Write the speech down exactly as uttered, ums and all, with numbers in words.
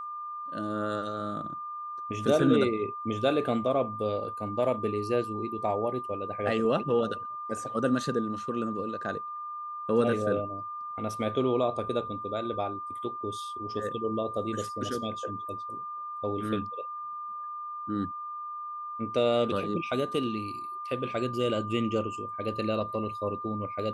آه مش في ده الفيلم ده. اللي مش ده اللي كان ضرب كان ضرب بالازاز وايده اتعورت، ولا ده حاجه ايوه تانية؟ هو ده، بس هو ده المشهد المشهور اللي انا بقول لك عليه، هو ده ايوه الفيلم. انا انا سمعت له لقطه كده، كنت بقلب على التيك توك وس- وشفت له اللقطه دي، بس ما شوف. سمعتش المسلسل او الفيلم امم. ده. امم. انت بتحب طيب. الحاجات اللي بتحب الحاجات زي الادفنجرز والحاجات اللي هي الابطال الخارقون والحاجات